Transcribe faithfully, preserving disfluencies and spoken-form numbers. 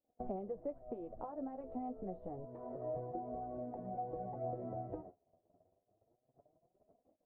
and a six-speed automatic transmission.